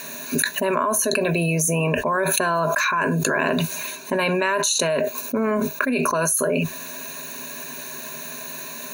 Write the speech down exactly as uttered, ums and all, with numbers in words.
And I'm also going to be using Aurifil cotton thread, and I matched it mm, pretty closely.